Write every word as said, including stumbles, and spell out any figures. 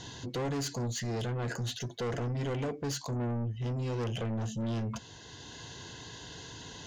autores consideran al constructor Ramiro López como un genio del Renacimiento.